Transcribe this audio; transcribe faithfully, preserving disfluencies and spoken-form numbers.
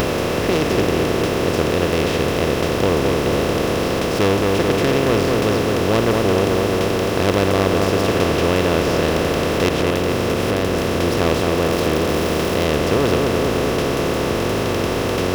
creativity and some innovation and forward. So trick-or-treating was, was wonderful. I had my mom and sister come join us, and they joined the friends whose house I went to, and there was a